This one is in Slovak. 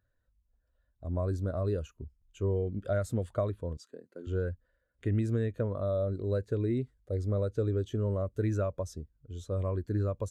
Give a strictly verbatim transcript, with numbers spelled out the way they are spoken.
A mali sme Aliašku, čo, a ja som bol v Kalifornskej, takže keď my sme niekam leteli, tak sme leteli väčšinou na tri zápasy, že sa hrali tri zápasy